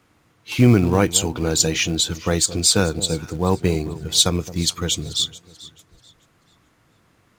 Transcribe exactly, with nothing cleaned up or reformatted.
Human rights organizations have raised concerns over the well-being of some of these prisoners.